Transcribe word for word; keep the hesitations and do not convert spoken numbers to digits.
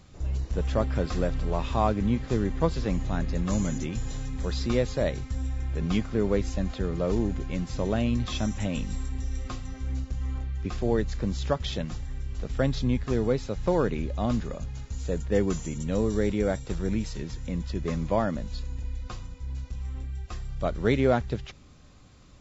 The truck has left La Hague Nuclear Reprocessing Plant in Normandy for C S A, the Nuclear Waste Center of La Hougue in Solane, Champagne. Before its construction, the French Nuclear Waste Authority, ANDRA, said there would be no radioactive releases into the environment. But radioactive